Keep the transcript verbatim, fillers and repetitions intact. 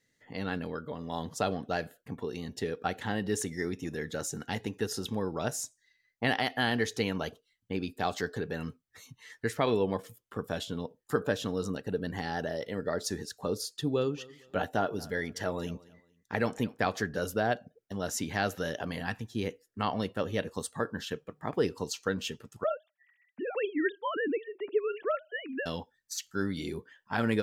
and I know we're going long, so I won't dive completely into it. I kind of disagree with you there, Justin. I think this is more Russ. And I, I understand, like, maybe Foucher could have been, there's probably a little more professional professionalism that could have been had uh, in regards to his quotes to Woj, but I thought it was very telling. I don't think Foucher does that unless he has the, I mean, I think he not only felt he had a close partnership, but probably a close friendship with Russ. The way he responded makes it think it was Russ saying that. No, screw you. I'm going to